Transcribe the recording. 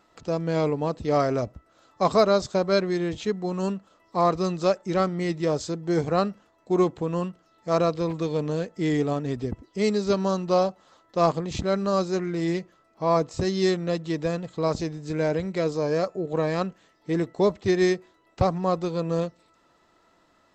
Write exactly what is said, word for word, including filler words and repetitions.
da məlumat yayılıb. Axaraz xəbər verir ki, bunun ardınca İran mediası böhran qrupunun yaradıldığını elan edib. Eyni zamanda Daxili İşlər Nazirliyi hadisə yerinə gedən xilasedicilərin qəzaya uğrayan helikopteri tapmadığını